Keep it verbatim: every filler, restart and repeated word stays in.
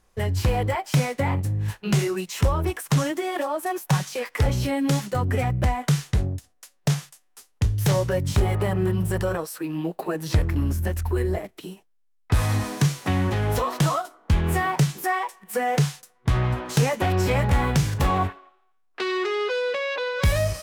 Ciebie, ciebie, były człowiek z płydy rozem stać się kasienów do grebe. Co by ciebie mędzy dorosły mógł rzeknąć zdeckły lepiej. Co to? Dze, dze, dze, ciebie, ciebie.